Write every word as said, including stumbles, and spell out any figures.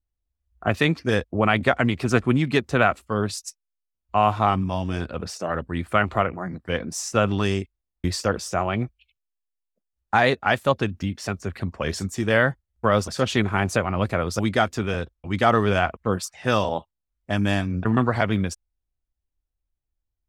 I think that when I got, I mean, because like when you get to that first aha moment of a startup where you find product market fit and suddenly you start selling, I I felt a deep sense of complacency there. Where I was, especially in hindsight, when I look at it, it was like we got to the, we got over that first hill, and then I remember having this